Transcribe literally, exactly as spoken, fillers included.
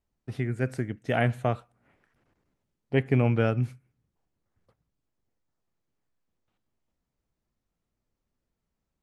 welche Gesetze gibt, die einfach weggenommen werden.